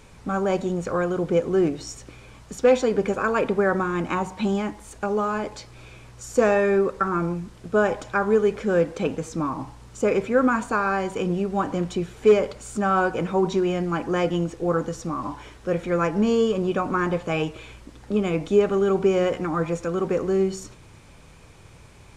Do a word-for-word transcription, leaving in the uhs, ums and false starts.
my leggings are a little bit loose, especially because I like to wear mine as pants a lot. So, um, but I really could take the small. So if you're my size and you want them to fit snug and hold you in like leggings, order the small. But if you're like me and you don't mind if they, you know, give a little bit and are just a little bit loose,